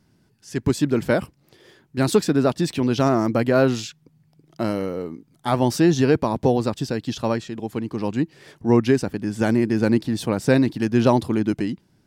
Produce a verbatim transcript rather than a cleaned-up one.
c'est possible de le faire. Bien sûr que c'est des artistes qui ont déjà un bagage euh, avancé, je dirais, par rapport aux artistes avec qui je travaille chez Hydrophonique aujourd'hui. Roger, ça fait des années et des années qu'il est sur la scène et qu'il est déjà entre les deux pays.